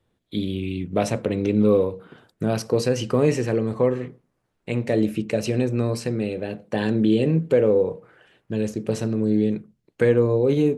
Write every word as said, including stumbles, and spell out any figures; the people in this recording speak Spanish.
y vas aprendiendo nuevas cosas. Y como dices, a lo mejor en calificaciones no se me da tan bien, pero me la estoy pasando muy bien. Pero oye,